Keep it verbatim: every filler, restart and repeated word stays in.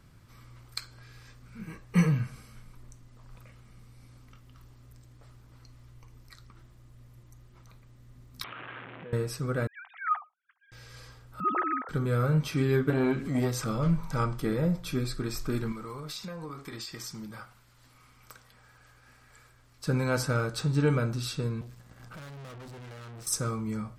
네, 스물한. 그러면 주일 예배를 위해서 다 함께 주 예수 그리스도 이름으로 신앙 고백 드리시겠습니다. 전능하사 천지를 만드신 하나님 아버지를 믿사오며